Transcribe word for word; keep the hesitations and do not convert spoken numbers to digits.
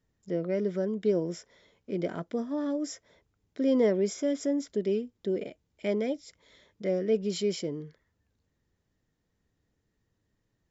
the relevant bills in the Upper House plenary sessions today to enact the legislation